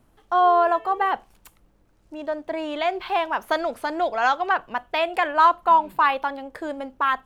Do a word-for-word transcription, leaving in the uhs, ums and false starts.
เออแล้วก็แบบมีดนตรีเล่นเพลงแบบสนุกสนุกแล้วเราก็แบบมาเต้นกันรอบกองไฟตอนกลางคืนเป็นปาร์